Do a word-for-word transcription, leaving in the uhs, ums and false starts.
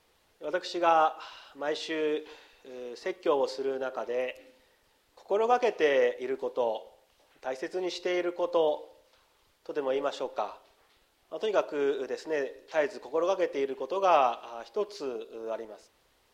私が毎週説教をする中で心がけていること、大切にしていることとでも言いましょうか、とにかくですね、絶えず心がけていることが一つあります。